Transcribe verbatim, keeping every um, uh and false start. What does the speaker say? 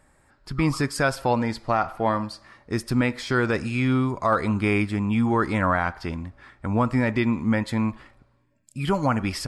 To being successful on these platforms is to make sure that you are engaged and you are interacting. And one thing I didn't mention, you don't want to be